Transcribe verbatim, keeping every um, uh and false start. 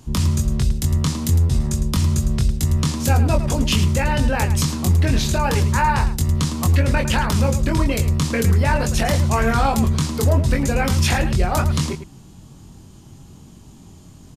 So I'm not punchy down, lads. I'm gonna style it out. I'm gonna make out I'm not doing it. But in reality, I am. The one thing that I don't tell ya.